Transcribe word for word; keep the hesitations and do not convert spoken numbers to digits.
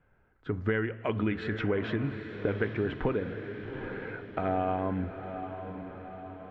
It's a very ugly situation that Victor is put in. Um,